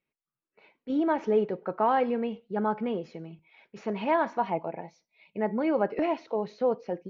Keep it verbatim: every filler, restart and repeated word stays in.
Piimas leidub ka kaaliumi ja magneesiumi, mis on heas vahekorras ja nad mõjuvad üheskoos soodsalt